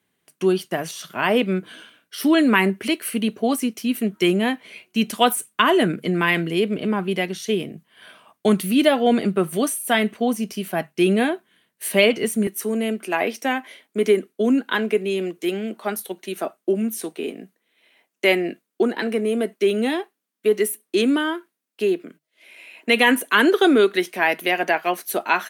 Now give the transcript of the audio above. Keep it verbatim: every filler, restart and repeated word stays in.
durch das Schreiben schulen meinen Blick für die positiven Dinge, die trotz allem in meinem Leben immer wieder geschehen. Und wiederum im Bewusstsein positiver Dinge fällt es mir zunehmend leichter, mit den unangenehmen Dingen konstruktiver umzugehen. Denn unangenehme Dinge wird es immer geben. Eine ganz andere Möglichkeit wäre darauf zu achten,